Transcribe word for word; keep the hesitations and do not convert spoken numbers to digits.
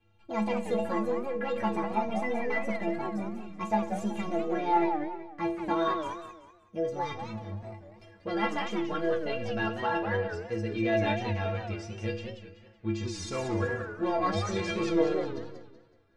you know, I started to see the clubs, and they were great clubs out there, and there's some that are not such great clubs, and I started to see kind of where I thought it was lacking a little bit. Well, that's actually one of the things about Flappers, is that you guys actually have a decent kitchen, which is so rare. Well, our space was old.